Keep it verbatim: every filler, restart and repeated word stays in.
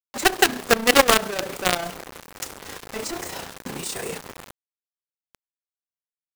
I took the, the middle of the, the I took, let me show you.